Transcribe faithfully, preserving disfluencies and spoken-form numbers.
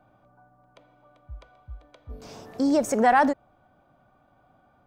И я всегда радуюсь.